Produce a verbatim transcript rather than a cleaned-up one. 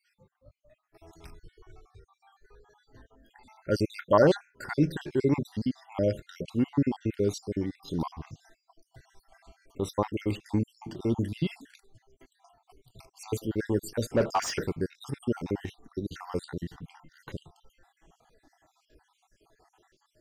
Also Spalt könnte irgendwie nach da drüben und das irgendwie zu machen. Das war nämlich irgendwie. Das heißt, wir werden jetzt erstmal das hier verbinden. Hier habe ich wirklich was von diesem.